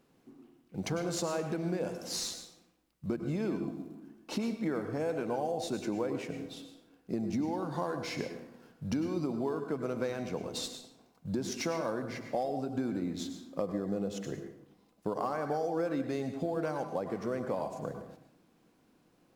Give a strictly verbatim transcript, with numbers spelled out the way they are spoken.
and turn aside to myths. But you, keep your head in all situations, endure hardship, do the work of an evangelist, discharge all the duties of your ministry. For I am already being poured out like a drink offering,